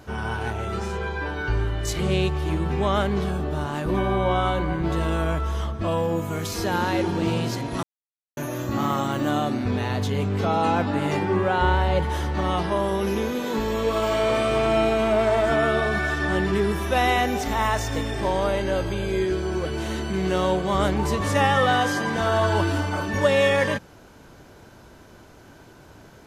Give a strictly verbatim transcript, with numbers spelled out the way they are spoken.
Take you wonder by wonder, over, sideways, and under, on a magic carpet ride, a whole new world, a new fantastic point of view. No one to tell us no, or where to